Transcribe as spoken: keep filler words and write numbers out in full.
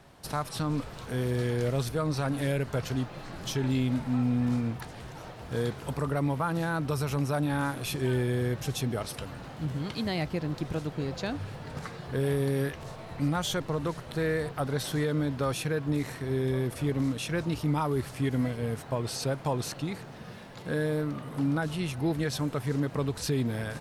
Dostawcą y, rozwiązań E R P, czyli, czyli y, y, oprogramowania do zarządzania y, przedsiębiorstwem. Mhm. I na jakie rynki produkujecie? Y, nasze produkty adresujemy do średnich y, firm, średnich i małych firm y, w Polsce, polskich. Y, na dziś głównie są to firmy produkcyjne.